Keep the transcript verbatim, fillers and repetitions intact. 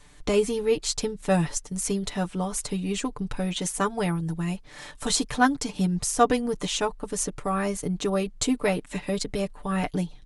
Daisy reached him first and seemed to have lost her usual composure somewhere on the way, for she clung to him, sobbing with the shock of a surprise and joy too great for her to bear quietly.